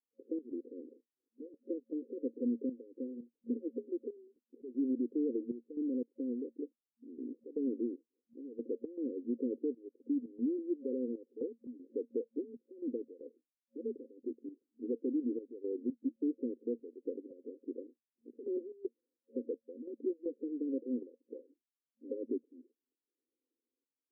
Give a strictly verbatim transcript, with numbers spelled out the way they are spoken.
Pourquoi je les prendre? Moi, je pense comme ça, votre premier compte bancaire. Vous avez pas l'école, vous faisiez vos dépôts avec des femmes dans la petite enveloppe, là. C'est bien beau. Mais avec le temps, vous comptez vous coûter des milliers de dollars en frais, puis vous faites pas une somme d'intérêt. Avec la banque écrite, vous obtenez des intérêts élevés, puis aucun frais sur le service bancaire privé. Et comment dire, ça fait pas mal plus de sommes dans votre enveloppe. Banque écrite.